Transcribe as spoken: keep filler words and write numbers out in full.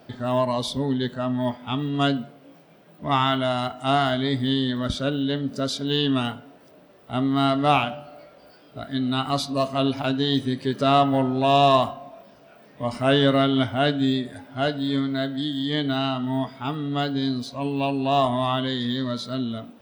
ورسولك محمد وعلى آله وسلم تسليما. أما بعد، فإن أصدق الحديث كتاب الله، وخير الهدي هدي نبينا محمد صلى الله عليه وسلم،